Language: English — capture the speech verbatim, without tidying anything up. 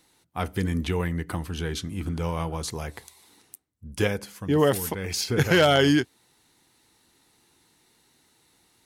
I've been enjoying the conversation, even though I was like dead from you the four f- days. yeah. You-